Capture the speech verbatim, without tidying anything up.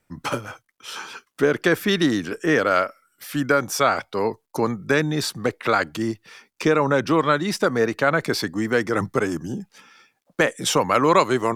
Perché Phil era fidanzato con Dennis McCluskey, che era una giornalista americana che seguiva i Gran Premi. Beh, insomma, loro avevano